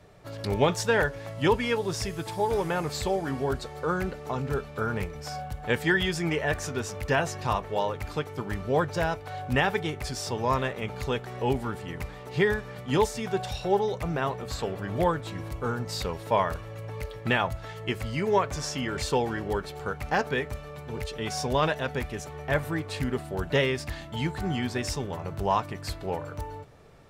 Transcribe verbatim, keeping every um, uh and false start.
Once there, you'll be able to see the total amount of soul rewards earned under earnings. If you're using the Exodus desktop wallet, click the Rewards app, navigate to Solana and click Overview. Here, you'll see the total amount of soul rewards you've earned so far. Now, if you want to see your soul rewards per epic, which a Solana epic is every two to four days, you can use a Solana Block Explorer.